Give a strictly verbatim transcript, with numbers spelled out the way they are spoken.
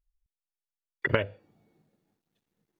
Re.